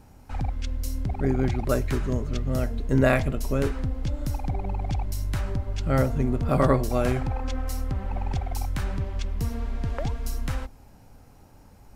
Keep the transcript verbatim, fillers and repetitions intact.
Reavers would like to go through. We're not gonna quit. Harnessing the power of life.